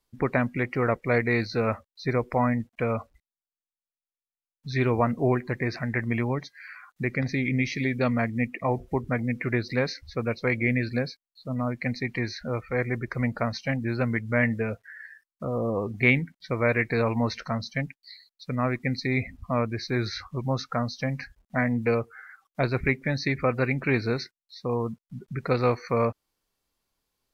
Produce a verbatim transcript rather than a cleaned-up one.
input amplitude applied is uh, zero point zero one volt, that is one hundred millivolts. They can see initially the magnet output magnitude is less, so that's why gain is less. So now you can see it is uh, fairly becoming constant. This is a midband uh, uh, gain, so where it is almost constant. So now we can see uh, this is almost constant, and uh, as the frequency further increases, so because of uh,